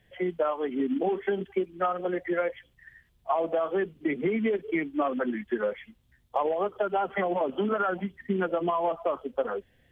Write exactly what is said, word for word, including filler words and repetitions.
چې دا ایموشنز کې نارمالټي راشي او دا بیهیویر کې نارمالټي راشي او هغه دا څه وایي زموږ راځي چې نه زما واسطه ستر راځي